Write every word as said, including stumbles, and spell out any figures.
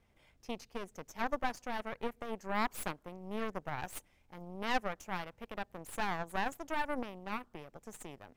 Teach kids to tell the bus driver if they drop something near the bus and never try to pick it up themselves, as the driver may not be able to see them.